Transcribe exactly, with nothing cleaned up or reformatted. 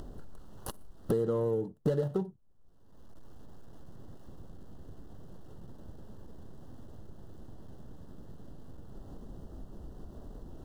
Pero, ¿qué harías tú?